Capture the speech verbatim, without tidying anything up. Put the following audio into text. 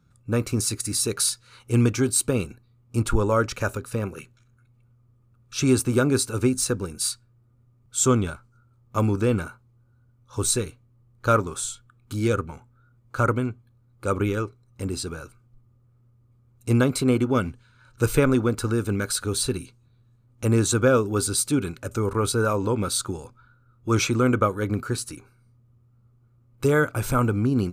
nineteen sixty-six, in Madrid, Spain, into a large Catholic family. She is the youngest of eight siblings: Sonia, Almudena, Jose, Carlos, Guillermo, Carmen, Gabriel, and Isabel. In nineteen eighty-one, the family went to live in Mexico City, and Isabel was a student at the Rosedal Lomas School, where she learned about Regnum Christi. There I found a meaning